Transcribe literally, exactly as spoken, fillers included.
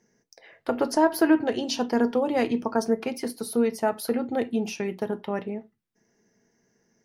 Тобто це абсолютно інша територія і показники ці стосуються абсолютно іншої території.